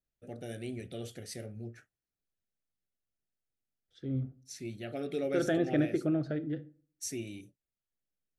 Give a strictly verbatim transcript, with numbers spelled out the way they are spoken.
deporte de niño y todos crecieron mucho. Sí. Sí, ya cuando tú lo Pero ves también es como es, genético, ¿no? O sea, ya- sí,